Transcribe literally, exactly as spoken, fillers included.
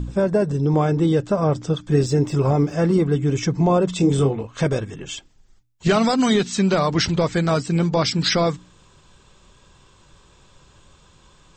Səfərdədir. Nümayəndə heyəti artıq Prezident İlham Əliyevlə görüşüb. Maarif Çingizoğlu xəbər verir. Yanvarın on yeddisində ABŞ Müdafiə Nazirinin baş müşaviri